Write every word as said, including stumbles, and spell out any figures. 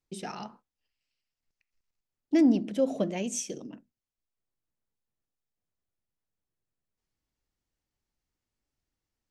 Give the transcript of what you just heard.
学啊，那你不就混在一起了吗？